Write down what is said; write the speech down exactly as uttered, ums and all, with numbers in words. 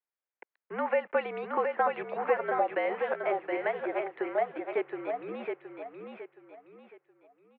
Nouvelle polémique au sein du gouvernement belge, elle fait mal directement des cabinets mini